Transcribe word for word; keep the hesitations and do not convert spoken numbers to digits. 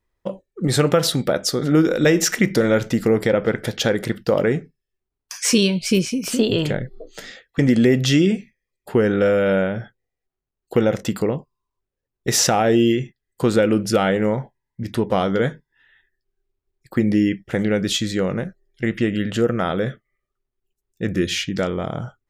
Mi sono perso un pezzo. L'hai scritto nell'articolo che era per cacciare i criptori? Sì, sì, sì, sì. Ok. Quindi leggi quel, quell'articolo e sai cos'è lo zaino di tuo padre. Quindi prendi una decisione, ripieghi il giornale ed esci dalla,